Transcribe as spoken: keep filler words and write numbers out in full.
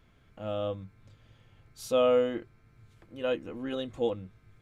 Um, so, you know, really important.